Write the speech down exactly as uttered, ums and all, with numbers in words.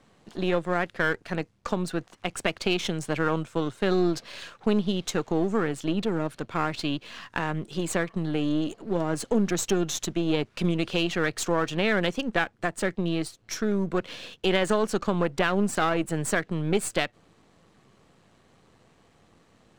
Leo Varadkar kind of comes with expectations that are unfulfilled. When he took over as leader of the party, um, he certainly was understood to be a communicator extraordinaire, and I think that, that certainly is true, but it has also come with downsides and certain missteps.